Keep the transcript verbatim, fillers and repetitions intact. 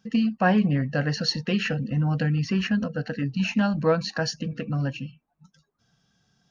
He pioneered the resuscitation and modernization of the traditional bronze casting technology.